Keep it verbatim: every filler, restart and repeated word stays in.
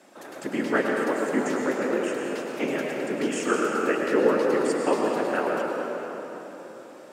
to be ready for future regulation, and to be sure that your use of the technology